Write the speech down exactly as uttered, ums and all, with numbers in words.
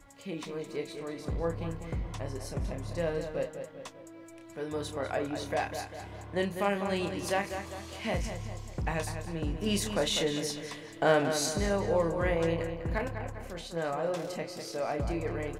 Occasionally if the extort isn't working, as it sometimes does, but for the most part I use Fraps. And then finally, Zach Kett asked me these questions. Um, snow or rain? I kind of prefer snow. I live in Texas, so I do get rain